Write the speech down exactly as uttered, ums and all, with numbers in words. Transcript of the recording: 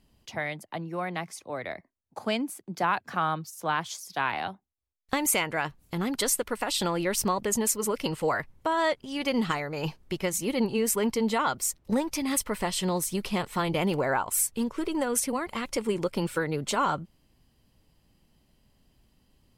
turns on your next order. Quince.com slash style. I'm Sandra, and I'm just the professional your small business was looking for. But you didn't hire me because you didn't use LinkedIn Jobs. LinkedIn has professionals you can't find anywhere else, including those who aren't actively looking for a new job.